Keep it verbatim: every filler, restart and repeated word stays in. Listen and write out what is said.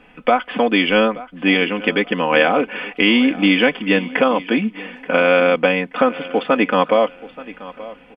parc sont des gens des régions de Québec et Montréal. Et les gens qui viennent camper, euh, ben trente-six pour cent des campeurs